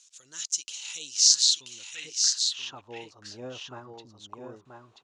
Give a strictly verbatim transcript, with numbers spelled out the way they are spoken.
Frenetic haste swung the picks and shovels on the earth mountain, on the earth mountain.